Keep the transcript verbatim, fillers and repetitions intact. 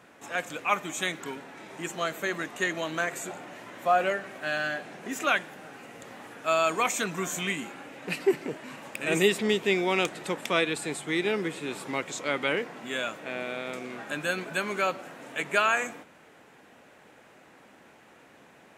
Actually, Artyushenko, he's my favorite K one Max fighter. Uh, he's like uh, Russian Bruce Lee. and, and he's, he's meeting one of the top fighters in Sweden, which is Marcus Öberg. Yeah. Um, and then then we got a guy